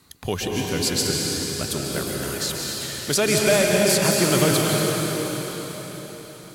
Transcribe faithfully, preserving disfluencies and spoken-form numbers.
Porsche ecosystem, that's all very nice. Mercedes-Benz have given a vote